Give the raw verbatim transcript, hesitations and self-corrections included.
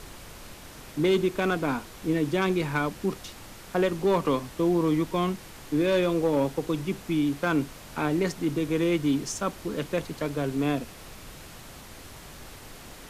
leydi Canada ina jangi ha ɓurti halet goto to wuro Yukon weeyo ngo koko jippi tan ha lesɗi degereji sappo e tati caggal mere